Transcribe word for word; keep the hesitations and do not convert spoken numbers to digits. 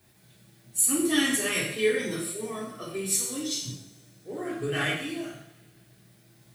Sometimes I appear in the form of a solution or a good idea.